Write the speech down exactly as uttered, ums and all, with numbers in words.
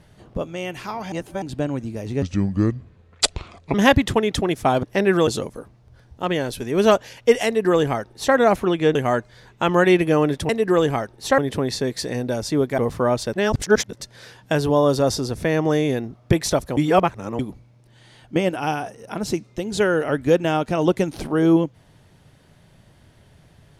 But, man, how have things been with you guys? You guys doing good? I'm happy twenty twenty-five ended really over. I'll be honest with you. It was a, it ended really hard. It started off really good, really hard. I'm ready to go into twenty ended really hard. Start twenty twenty-six and uh, see what got for us at Nail Church, as well as us as a family and big stuff going on. Man, uh, honestly, things are, are good now. Kind of looking through